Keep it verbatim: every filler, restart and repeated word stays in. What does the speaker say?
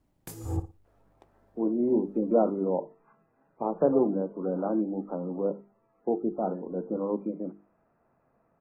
ဝန်ကြီးကိုတင်ပြပြီးတော့ဘာဆက်လုပ်လဲဆိုတဲ့လမ်းညွှန်မှုခံယူပွဲပို့ကိစ္စတွေကိုလည်းကျွန်တော်တို့ပြင်ဆင်